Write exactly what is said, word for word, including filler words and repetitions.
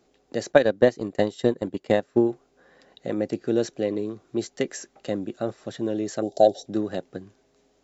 Despite the best intentions and be careful and meticulous planning, mistakes can be unfortunately sometimes do happen.